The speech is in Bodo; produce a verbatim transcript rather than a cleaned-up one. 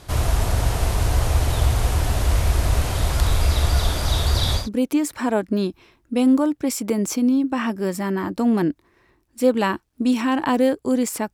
ब्रिटिश भारतनि बेंगल प्रेसीडेन्सीनि बाहागो जाना दंमोन, जेब्ला बिहार आरो उड़िशा